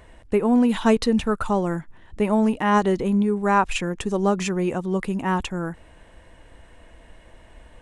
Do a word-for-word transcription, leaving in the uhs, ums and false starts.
They only heightened her color. They only added a new rapture to the luxury of looking at her.